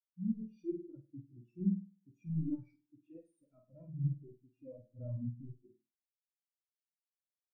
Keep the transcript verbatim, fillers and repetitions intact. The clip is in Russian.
Ну, шесть простых причин, почему наше участие оправдано и отвечает здравому смыслу.